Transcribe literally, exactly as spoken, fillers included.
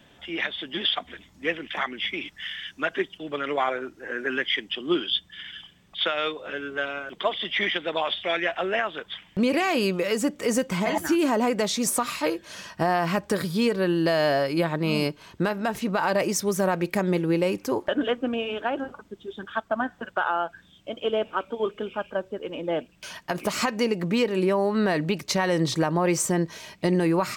he has to do something. لازم تعمل شيء. ما تكتب نروح على the election to lose. So the constitution of Australia allows it. ميراي, is it is it healthy? هل هيدا شيء صحي؟ هالتغيير يعني ما ما في بقى رئيس وزراء بيكمل ولايته؟ لازم يغير الكونستيتيوشن حتى ما يصير بقى انقلاب على طول, كل فترة تصير انقلاب. التحدي الكبير اليوم, البيج تشالنج لموريسون, انه يوحد